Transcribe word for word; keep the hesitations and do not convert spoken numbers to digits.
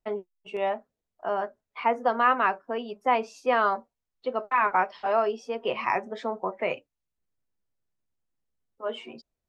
感觉，呃，孩子的妈妈可以再向这个爸爸讨要一些给孩子的生活费，索取。